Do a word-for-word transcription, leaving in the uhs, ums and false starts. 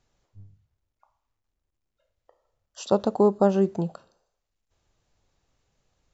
что такое пажитник